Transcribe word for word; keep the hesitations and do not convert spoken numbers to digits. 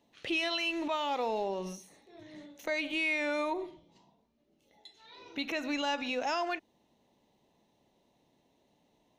peeling bottles for you because we love you. Oh,